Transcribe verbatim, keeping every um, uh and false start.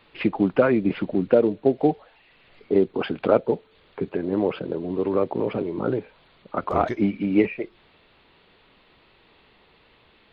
dificultar y dificultar un poco eh, pues el trato que tenemos en el mundo rural con los animales. Acá, y, y ese